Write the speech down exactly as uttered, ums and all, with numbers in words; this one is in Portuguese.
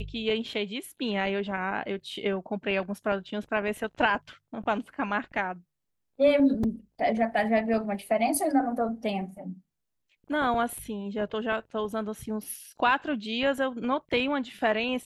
que ia encher de espinha. Aí eu já eu, eu comprei alguns produtinhos para ver se eu trato, para não ficar marcado. E já, tá, já viu alguma diferença ou ainda não deu tempo? Não, assim, já tô, já tô usando assim uns quatro dias, eu notei uma diferença.